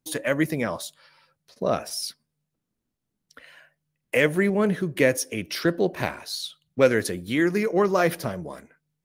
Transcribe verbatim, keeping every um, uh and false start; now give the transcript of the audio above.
to everything else. Plus, everyone who gets a triple pass, whether it's a yearly or lifetime one,